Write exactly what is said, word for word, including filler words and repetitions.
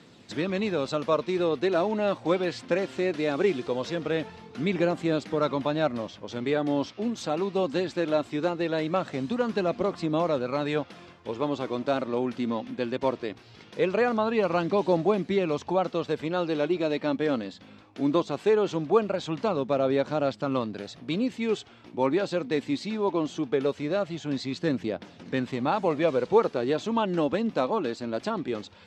Bienvenidos al partido de la una, jueves trece de abril. Como siempre, mil gracias por acompañarnos. Os enviamos un saludo desde la ciudad de la imagen. Durante la próxima hora de radio os vamos a contar lo último del deporte. El Real Madrid arrancó con buen pie los cuartos de final de la Liga de Campeones. Un dos a cero es un buen resultado para viajar hasta Londres. Vinicius volvió a ser decisivo con su velocidad y su insistencia. Benzema volvió a ver puerta, ya suma noventa goles en la Champions.